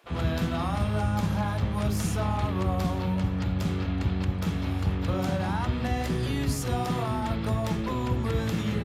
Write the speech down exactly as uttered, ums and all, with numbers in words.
When all I had was sorrow, but I met you, so I go boom with you.